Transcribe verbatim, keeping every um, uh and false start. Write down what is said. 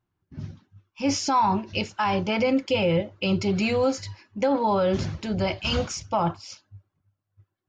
His song "If I Didn't Care" introduced the world to the Ink Spots.